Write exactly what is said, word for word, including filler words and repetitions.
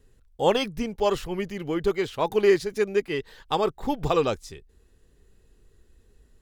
অনেকদিন পর সমিতির বৈঠকে সকলে এসেছেন দেখে আমার খুব ভালো লাগছে।